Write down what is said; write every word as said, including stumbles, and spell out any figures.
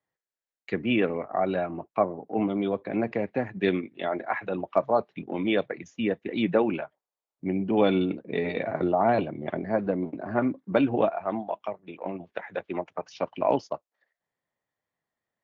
كبير على مقر أممي، وكأنك تهدم يعني أحد المقرات الأممية الرئيسية في أي دولة من دول العالم. يعني هذا من أهم، بل هو أهم مقر للأمم المتحدة في منطقة الشرق الأوسط.